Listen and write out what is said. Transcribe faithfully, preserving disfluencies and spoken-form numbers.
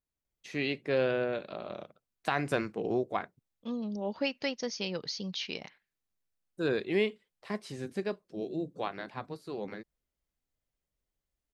去一个呃战争博物馆。嗯，我会对这些有兴趣耶。是因为它其实这个博物馆呢，它不是我们